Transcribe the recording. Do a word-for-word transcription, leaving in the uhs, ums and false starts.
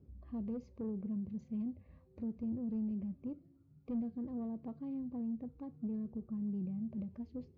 H B sepuluh gram persen, protein urin negatif. Tindakan awal apakah yang paling tepat dilakukan bidan pada kasus